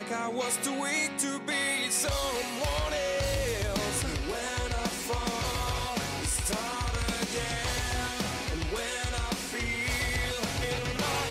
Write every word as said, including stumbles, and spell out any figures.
Like I was too weak to be someone else. When I fall, we start again. And when I feel it